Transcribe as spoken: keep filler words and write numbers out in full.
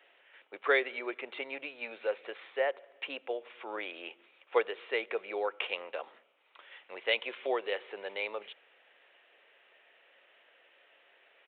We pray that you would continue to use us to set people free for the sake of your kingdom. And we thank you for this in the name of Jesus.